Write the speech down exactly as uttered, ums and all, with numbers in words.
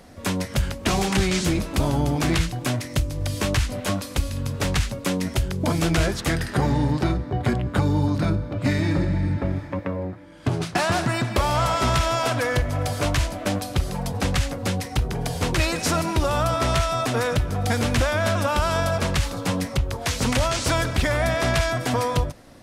Don't leave me lonely when the nights get colder, get colder, yeah. Everybody needs some love in their lives, someone to care for.